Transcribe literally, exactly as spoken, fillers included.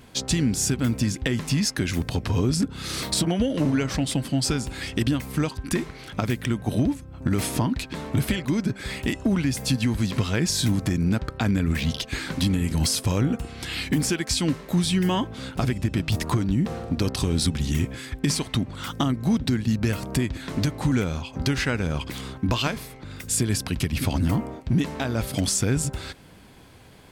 Team soixante-dix quatre-vingt-dix que je vous propose, ce moment où la chanson française est bien flirtée avec le groove, le funk, le feel good et où les studios vibraient sous des nappes analogiques d'une élégance folle. Une sélection cousue main avec des pépites connues, d'autres oubliées et surtout un goût de liberté, de couleur, de chaleur. Bref, c'est l'esprit californien mais à la française.